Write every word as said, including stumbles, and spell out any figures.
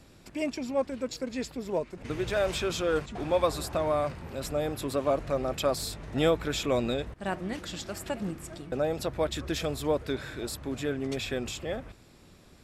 pięć złotych do czterdziestu złotych. Dowiedziałem się, że umowa została z najemcą zawarta na czas nieokreślony. Radny Krzysztof Stawnicki. Najemca płaci tysiąc złotych spółdzielni miesięcznie.